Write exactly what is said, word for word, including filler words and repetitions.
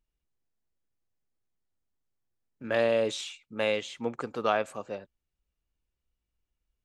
ماشي ماشي، ممكن تضاعفها فعلا.